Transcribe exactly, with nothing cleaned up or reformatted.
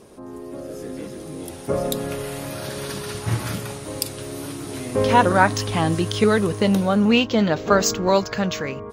Cataract can be cured within one week in a first world country.